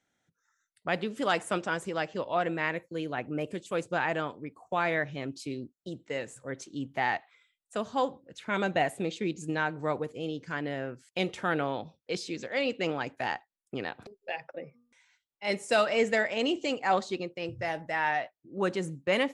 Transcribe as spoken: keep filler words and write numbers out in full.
But I do feel like sometimes he like he'll automatically like make a choice, but I don't require him to eat this or to eat that. So hope, try my best, make sure he does not grow up with any kind of internal issues or anything like that, you know. Exactly. And so is there anything else you can think that that would just benefit